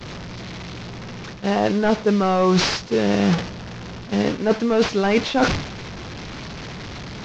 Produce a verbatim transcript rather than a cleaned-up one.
Uh, not the most, uh, uh, not the most light shock.